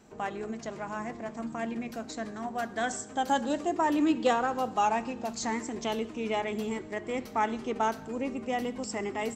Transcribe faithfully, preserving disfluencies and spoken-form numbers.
पालियों में चल रहा है। प्रथम पाली में कक्षा नौ व दस तथा द्वितीय पाली में ग्यारह व बारह की कक्षाएं संचालित की जा रही हैं। प्रत्येक पाली के बाद पूरे विद्यालय को सैनिटाइज